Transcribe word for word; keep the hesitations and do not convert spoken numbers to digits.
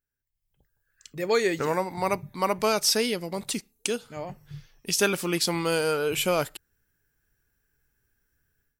Det var ju... Man har, man, har, man har börjat säga vad man tycker. Ja. Istället för liksom uh, köka.